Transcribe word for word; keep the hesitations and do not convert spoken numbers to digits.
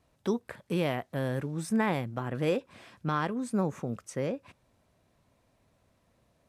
Tuk je různé barvy, má různou funkci.